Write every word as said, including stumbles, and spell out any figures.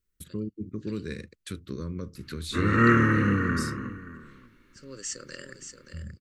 そういうところでちょっと頑張っていってほしいなと思います。そうですよね。ですよね。